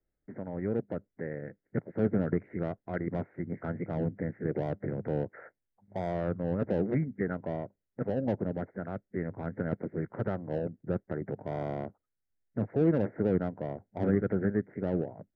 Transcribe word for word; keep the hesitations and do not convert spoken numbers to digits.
そのヨーロッパって、やっぱそれぞれの歴史がありますし、に、さんじかん運転すればっていうのと、あの、やっぱウィーンってなんか、やっぱ音楽の街だなっていうのを感じたのは、やっぱそういう花壇が多だったりとか、なんかそういうのがすごいなんか、アメリカと全然違うわっ